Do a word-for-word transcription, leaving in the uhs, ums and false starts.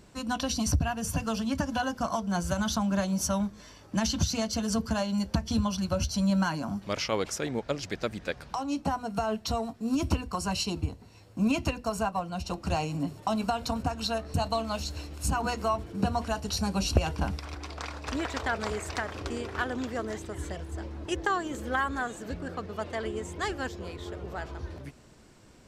Jednocześnie sprawę z tego, że nie tak daleko od nas, za naszą granicą, nasi przyjaciele z Ukrainy takiej możliwości nie mają. Marszałek Sejmu Elżbieta Witek. Oni tam walczą nie tylko za siebie, nie tylko za wolność Ukrainy. Oni walczą także za wolność całego demokratycznego świata. Nie czytane jest kartki, ale mówione jest od serca. I to jest dla nas, zwykłych obywateli, jest najważniejsze, uważam.